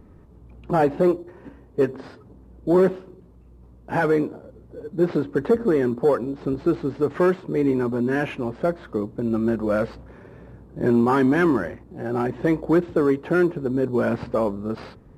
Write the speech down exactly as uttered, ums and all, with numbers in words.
I think it's worth having, this is particularly important since this is the first meeting of a national sex group in the Midwest in my memory. And I think with the return to the Midwest of this